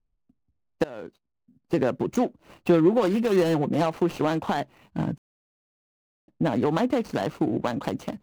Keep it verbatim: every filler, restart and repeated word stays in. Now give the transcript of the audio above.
的这个补助，就如果一个人我们要付十万块，呃，那由 MyTax 来付五万块钱。